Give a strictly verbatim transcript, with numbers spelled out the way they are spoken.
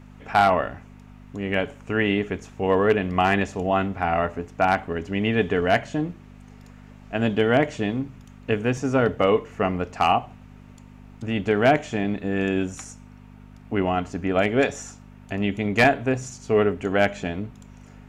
power. We got three if it's forward and minus one power if it's backwards. We need a direction. And the direction, if this is our boat from the top, the direction is, we want it to be like this. And you can get this sort of direction